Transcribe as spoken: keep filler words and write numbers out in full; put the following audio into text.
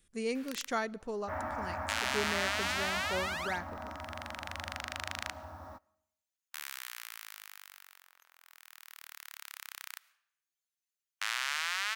The English tried to pull up the planks, but the Americans ran forward rapidly.